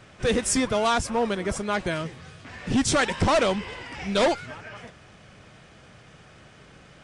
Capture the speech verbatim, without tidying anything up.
The hit C at the last moment and gets a knockdown. He tried to cut him. Nope.